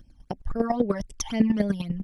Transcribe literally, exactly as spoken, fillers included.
a pearl worth ten million.